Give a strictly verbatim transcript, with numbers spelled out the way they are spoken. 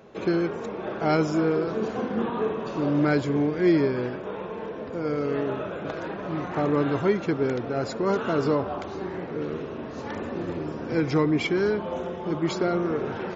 که از مجموعه پرونده هایی که به دستگاه قضا ارجاع میشه بیشتر